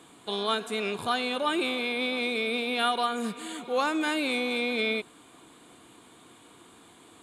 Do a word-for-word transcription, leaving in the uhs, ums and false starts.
خيرا يره ومن